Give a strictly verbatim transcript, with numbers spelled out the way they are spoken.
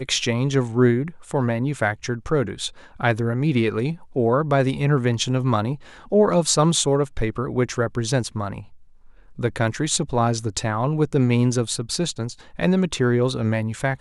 exchange of rude for manufactured produce, either immediately or by the intervention of money or of some sort of paper which represents money. The country supplies the town with the means of subsistence and the materials of manufacture.